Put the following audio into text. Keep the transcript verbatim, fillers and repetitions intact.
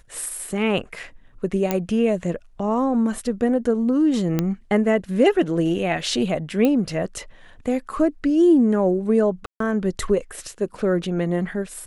sank with the idea that all must have been a delusion, and that vividly as she had dreamed it, there could be no real bond betwixt the clergyman and herself.